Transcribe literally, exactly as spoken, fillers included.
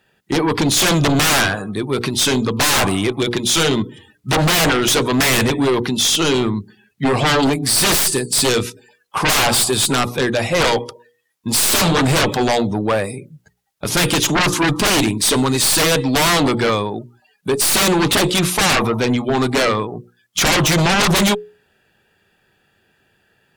It will consume the mind. It will consume the body. It will consume the manners of a man. It will consume your whole existence if Christ is not there to help and someone help along the way. I think it's worth repeating. Someone has said long ago that sin will take you farther than you want to go, charge you more than you